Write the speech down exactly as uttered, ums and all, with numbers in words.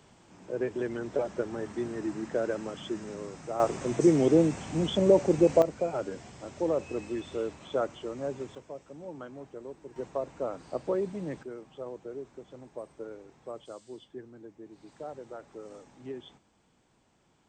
reglementată mai bine ridicarea mașinilor. Dar, în primul rând, nu sunt locuri de parcare. Acolo ar trebui să se acționeze, să facă mult mai multe locuri de parcare. Apoi e bine că s-a hotărât că să nu poată face abuz firmele de ridicare dacă ești